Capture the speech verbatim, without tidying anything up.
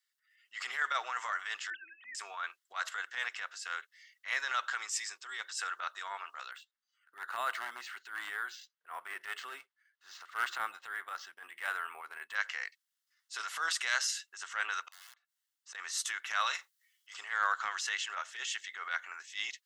You can hear about one of our adventures in the season one Widespread Panic episode and an upcoming season three episode about the Allman Brothers. We were college roomies for three years, and albeit digitally, this is the first time the three of us have been together in more than a decade. So the first guest is a friend of the pod. His name is Stu Kelly. You can hear our conversation about fish if you go back into the feed.